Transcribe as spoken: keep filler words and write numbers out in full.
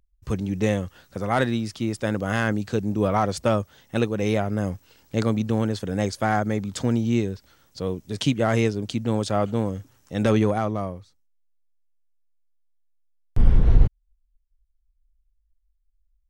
putting you down. Because a lot of these kids standing behind me couldn't do a lot of stuff. And look where they are now. They're going to be doing this for the next five, maybe twenty years. So just keep y'all heads up and keep doing what y'all doing. N W O Outlaws.